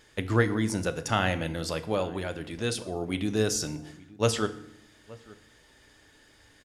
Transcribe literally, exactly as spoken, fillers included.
had great reasons at the time, and it was like, well, we either do this or we do this, and lesser